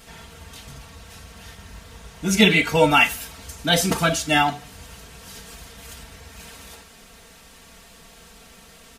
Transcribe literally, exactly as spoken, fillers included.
This is going to be a cool knife. Nice and clenched now.